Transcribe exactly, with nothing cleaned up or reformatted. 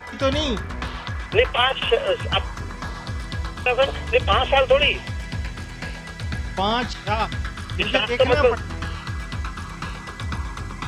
तो नहीं नहीं पाँच नहीं पाँच साल थोड़ी पाँच साल देखना पड़ता